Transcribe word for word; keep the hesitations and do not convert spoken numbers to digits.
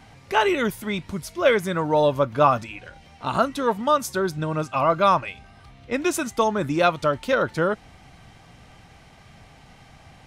God Eater three puts players in a role of a God Eater, a hunter of monsters known as Aragami. In this installment, the avatar character